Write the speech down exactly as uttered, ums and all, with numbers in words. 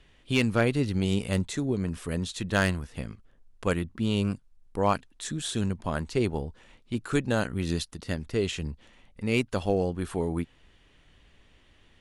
He invited me and two women friends to dine with him, but it being brought too soon upon table, he could not resist the temptation, and ate the whole before we